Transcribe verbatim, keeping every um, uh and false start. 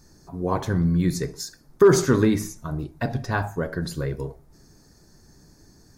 Water Music's first release on the Epitaph Records label.